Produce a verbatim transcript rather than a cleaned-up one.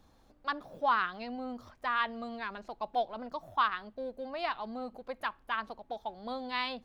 มันขวางไงมึงจานมึงอ่ะมันสกปรกแล้วมันก็ขวางกูกูไม่อยากเอามือกูไปจับจานสกปรกของมึงไง